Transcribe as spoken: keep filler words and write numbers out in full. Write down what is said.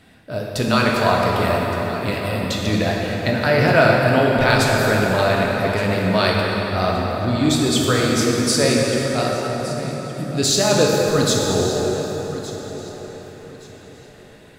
uh, to nine o'clock again, and, and to do that. And I had a, an old pastor friend of mine, a guy named Mike, um, who used this phrase. He would say, uh, the Sabbath principle